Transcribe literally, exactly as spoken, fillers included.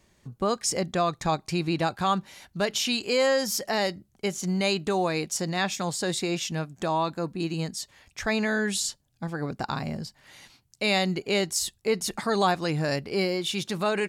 books at dog talk t v dot com. But she is, uh, it's N A D O I. It's a National Association of Dog Obedience Trainers. I forget what the I is. And it's it's her livelihood. It, she's devoted